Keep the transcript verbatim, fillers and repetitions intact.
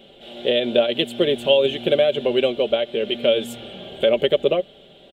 and uh, it gets pretty tall, as you can imagine, but we don't go back there because they don't pick up the dog.